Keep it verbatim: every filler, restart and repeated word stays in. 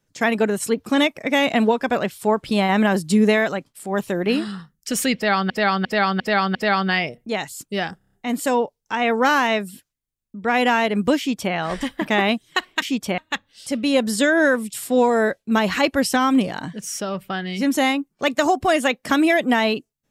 trying to go to the sleep clinic, okay, and woke up at like four p.m. and I was due there at like four thirty. To sleep there all night, there all night, there all night, there all night, there all night. Yes. Yeah. And so I arrive bright-eyed and bushy-tailed, okay, bushy-tailed, to be observed for my hypersomnia. It's so funny. You see what I'm saying? Like the whole point is like, come here at night,